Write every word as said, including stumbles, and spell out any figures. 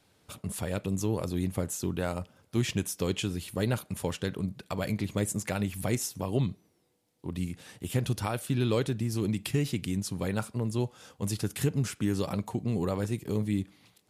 feiert und so, also jedenfalls so der Durchschnittsdeutsche sich Weihnachten vorstellt und aber eigentlich meistens gar nicht weiß, warum. So die, ich kenne total viele Leute, die so in die Kirche gehen zu Weihnachten und so und sich das Krippenspiel so angucken oder weiß ich, irgendwie